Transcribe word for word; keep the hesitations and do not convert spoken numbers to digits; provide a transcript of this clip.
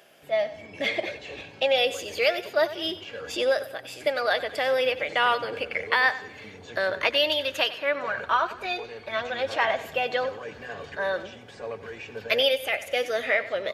So, anyway, she's really fluffy. She looks like she's going to look like a totally different dog when we pick her up. Um, I do need to take her more often, and I'm going to try to schedule, um, I need to start scheduling her appointments